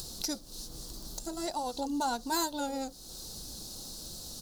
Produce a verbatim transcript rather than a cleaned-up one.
คือถ้าไล่ออกลำบากมากเลย